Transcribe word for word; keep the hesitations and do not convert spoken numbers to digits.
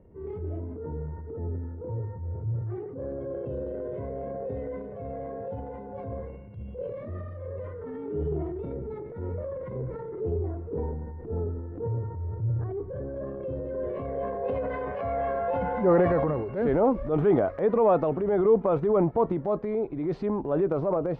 Jo crec que ha conegut, eh? Sí, no? Doncs vinga, he trobat el primer grup, es diuen Poti Poti, i diguéssim, la lletra és la mateixa,